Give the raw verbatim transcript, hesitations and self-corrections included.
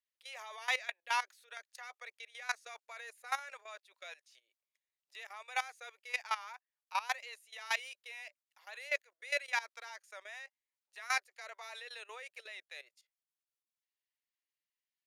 कि हवाई अड्डाक सुरक्षा प्रक्रियासँ परेशान भऽ चुकल छी जे हमरा सबके आ आर एशियाई के हरेक बेर यात्राक समय जांच करबा लेल रोकि लैत अछि।